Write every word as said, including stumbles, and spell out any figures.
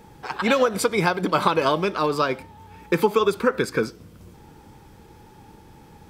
You know, when something happened to my Honda Element, I was like, it fulfilled its purpose, because